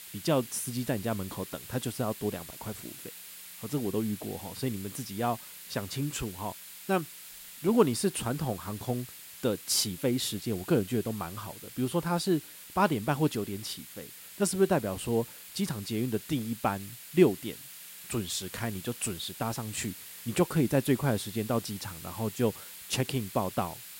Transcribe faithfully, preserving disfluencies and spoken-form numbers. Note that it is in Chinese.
你叫司机在你家门口等，他就是要多两百块服务费。好，这我都遇过哈，所以你们自己要想清楚哈。那如果你是传统航空的起飞时间，我个人觉得都蛮好的。比如说它是八点半或九点起飞，那是不是代表说机场捷运的第一班六点准时开，你就准时搭上去，你就可以在最快的时间到机场，然后就 check in 报到，